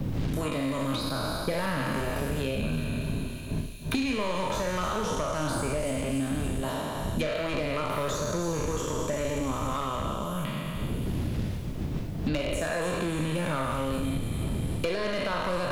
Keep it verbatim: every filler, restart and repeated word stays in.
Muiden lomasta ja lämmin hieno. Kivilouhoksella usva tanssi vedenpinnan yllä ja puiden lapoissa tuuli puskutteli lumaa alallaan. Metsä oli tyyni ja rauhallinen. Eläimet alkoivat